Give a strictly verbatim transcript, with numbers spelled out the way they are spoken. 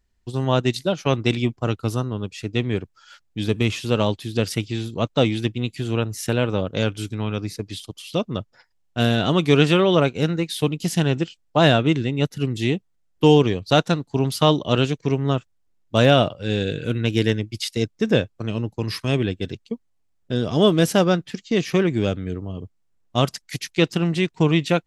Uzun vadeciler şu an deli gibi para kazanıyor, ona bir şey demiyorum. yüzde beş yüzler, altı yüzler, sekiz yüz, hatta yüzde bin iki yüz vuran hisseler de var. Eğer düzgün oynadıysa BIST otuzdan da. Ee, ama göreceli olarak endeks son iki senedir bayağı bildiğin yatırımcıyı doğuruyor. Zaten kurumsal aracı kurumlar bayağı e, önüne geleni biçte etti de hani onu konuşmaya bile gerek yok. Ee, ama mesela ben Türkiye'ye şöyle güvenmiyorum abi. Artık küçük yatırımcıyı koruyacak